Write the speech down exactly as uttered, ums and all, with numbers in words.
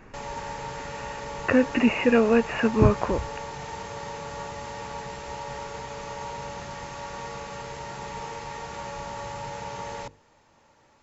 Как дрессировать собаку?